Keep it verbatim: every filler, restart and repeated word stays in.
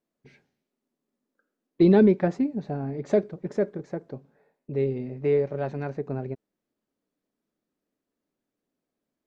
Dinámica, sí, o sea, exacto, exacto, exacto, de, de relacionarse con alguien.